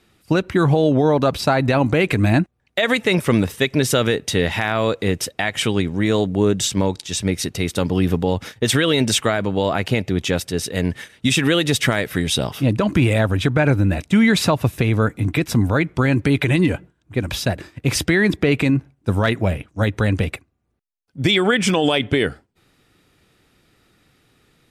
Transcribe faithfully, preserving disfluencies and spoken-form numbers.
Flip your whole world upside down bacon, man. Everything from the thickness of it to how it's actually real wood smoked just makes it taste unbelievable. It's really indescribable. I can't do it justice, and you should really just try it for yourself. Yeah, don't be average. You're better than that. Do yourself a favor and get some Wright Brand bacon in you. Get upset. Experience bacon the right way. Wright Brand bacon. The original light beer.